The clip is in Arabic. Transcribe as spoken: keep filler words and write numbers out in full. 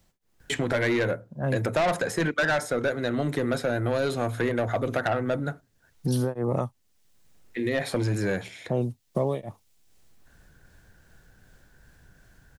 مش متغيره. أيوة. انت تعرف تاثير البجعه السوداء من الممكن مثلا ان هو يظهر فين لو حضرتك عامل مبنى؟ ازاي بقى؟ ان يحصل زلزال. حلو. فوقع.